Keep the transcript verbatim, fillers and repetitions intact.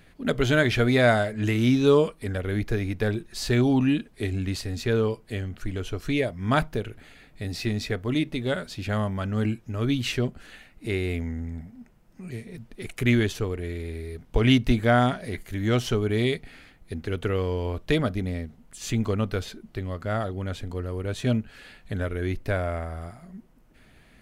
Una persona que yo había leído en la revista digital Seúl, es licenciado en filosofía, máster en ciencia política, se llama Manuel Novillo, eh, eh, escribe sobre política, escribió sobre, entre otros temas, tiene cinco notas, tengo acá, algunas en colaboración en la revista